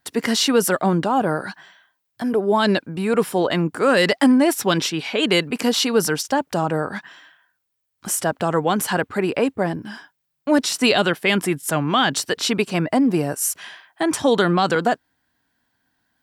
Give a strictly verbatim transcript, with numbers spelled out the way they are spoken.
because she was their own daughter, and one beautiful and good, and this one she hated because she was her stepdaughter. The stepdaughter once had a pretty apron, which the other fancied so much that she became envious and told her mother that